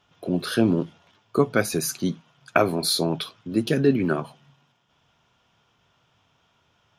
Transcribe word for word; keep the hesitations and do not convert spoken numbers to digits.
Contre Raymond Kopacevski, avant-centre des cadets du Nord.